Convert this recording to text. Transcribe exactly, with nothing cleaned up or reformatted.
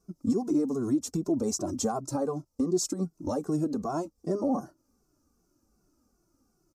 You'll be able to reach people based on job title, industry, likelihood to buy, and more.